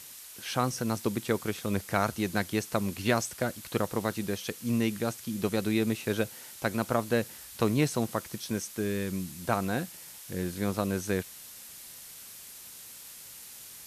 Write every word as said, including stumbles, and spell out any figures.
szansę na zdobycie określonych kart, jednak jest tam gwiazdka, która prowadzi do jeszcze innej gwiazdki i dowiadujemy się, że tak naprawdę to nie są faktyczne dane związane z